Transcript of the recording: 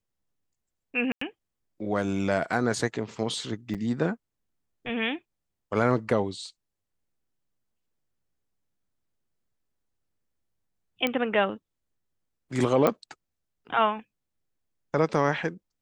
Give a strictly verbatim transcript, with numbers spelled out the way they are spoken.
مهم. ولا انا ساكن في مصر الجديدة، مهم. ولا انا متجوز؟ انت متجوز. دي الغلط. اه. ثلاثة واحد.